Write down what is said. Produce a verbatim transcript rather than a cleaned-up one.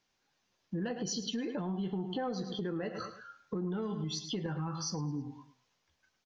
Le lac est situé à environ quinze kilomètres au nord du Skeiðarársandur.